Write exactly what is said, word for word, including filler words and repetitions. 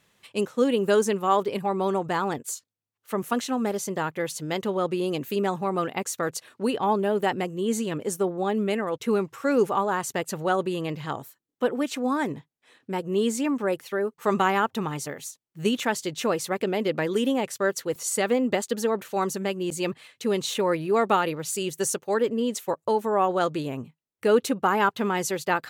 including those involved in hormonal balance. From functional medicine doctors to mental well-being and female hormone experts, we all know that magnesium is the one mineral to improve all aspects of well-being and health. But which one? Magnesium Breakthrough from Bioptimizers, the trusted choice recommended by leading experts with seven best-absorbed forms of magnesium to ensure your body receives the support it needs for overall well-being. Go to bioptimizers dot